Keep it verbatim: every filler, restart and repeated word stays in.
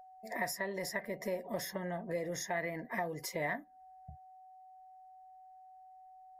Azal dezakete ozono geruzaren ahultzea?